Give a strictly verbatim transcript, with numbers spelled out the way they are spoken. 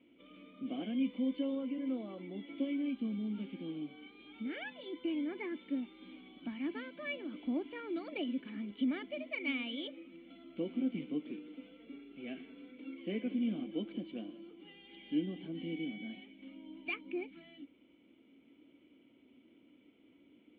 バラに紅茶をあげるのはもったいないと思うんだけど。何言ってるのザック。バラが赤いのは紅茶を飲んでいるからに決まってるじゃない。ところで僕、いや正確には僕たちは普通の探偵ではない。ザック、